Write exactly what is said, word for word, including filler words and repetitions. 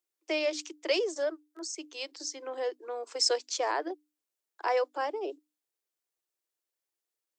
tentei acho que três anos seguidos e não, re- não fui sorteada. Aí eu parei.